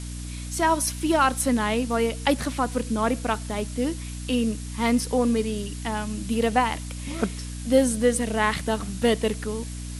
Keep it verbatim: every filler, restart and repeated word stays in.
Selfs veeartseny waar jy uitgevat word na die praktyk toe en hands-on met die um, diere werk. Wat? Dis dis regtig bitter cool.